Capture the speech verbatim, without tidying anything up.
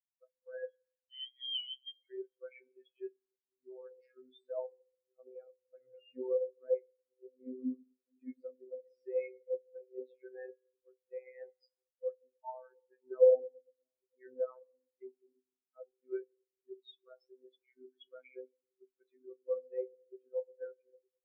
suppressed angry expression is just your true self coming out like pure, right? When you do something like sing or play an instrument or dance or do art, you know you're not thinking how to do it, you're expressing this true expression with particular flow state, which is also therapeutic.